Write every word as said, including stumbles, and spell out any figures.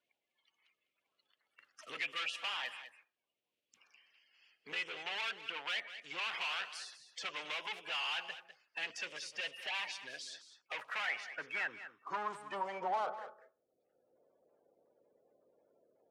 Look at verse five. May the Lord direct your hearts to the love of God and to the steadfastness of Christ. Again, who's doing the work?